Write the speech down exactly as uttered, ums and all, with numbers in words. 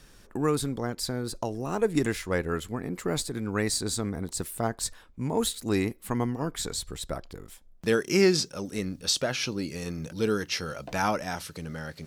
Rosenblatt says a lot of Yiddish writers were interested in racism and its effects mostly from a Marxist perspective. There is, in, especially in literature about African American